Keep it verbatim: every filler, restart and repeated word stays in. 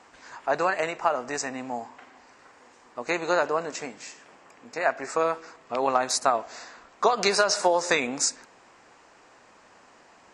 I don't want any part of this anymore. Okay, because I don't want to change. Okay, I prefer my old lifestyle. God gives us four things.